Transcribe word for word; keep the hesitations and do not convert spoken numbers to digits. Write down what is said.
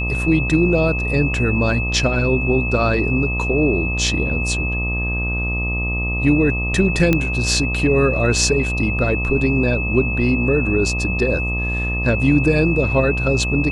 "If we do not enter, my child will die in the cold," she answered. "You were too tender to secure our safety by putting that would-be murderess to death. Have you then the heart, husband, to